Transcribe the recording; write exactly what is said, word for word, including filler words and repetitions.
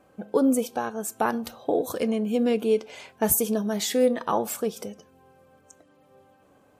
ein unsichtbares Band hoch in den Himmel geht, was dich nochmal schön aufrichtet.